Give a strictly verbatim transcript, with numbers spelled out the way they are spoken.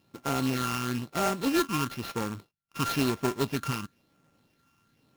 online. Um, it would be interesting to see if it, if it comes.